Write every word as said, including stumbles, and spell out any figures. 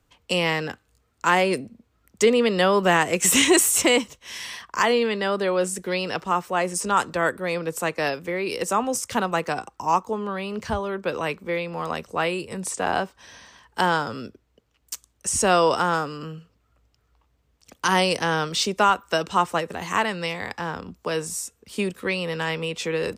And I didn't even know that existed. I didn't even know there was green Apophylites. It's not dark green, but it's like a very, it's almost kind of like a aquamarine colored, but like very more like light and stuff. Um, so, um, I, um, she thought the Apophyllite that I had in there, um, was hued green, and I made sure to